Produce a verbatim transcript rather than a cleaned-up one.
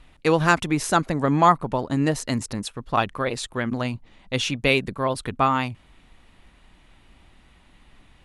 "It will have to be something remarkable in this instance," replied Grace grimly, as she bade the girls goodbye.